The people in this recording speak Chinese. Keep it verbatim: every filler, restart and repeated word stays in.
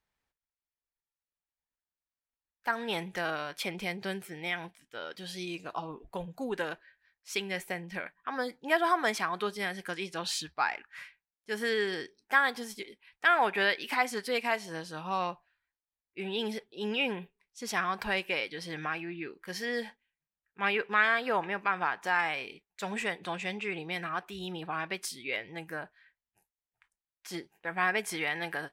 当年的前田敦子那样子的，就是一个哦巩固的新的 center， 他们应该说他们想要做这件事，可是一直都失败了。就是当然就是当然，我觉得一开始最开始的时候，营运是营运是想要推给就是马悠悠，可是马悠马悠悠没有办法在总选总选举里面拿到第一名，反而被指原那个指反而被指原那个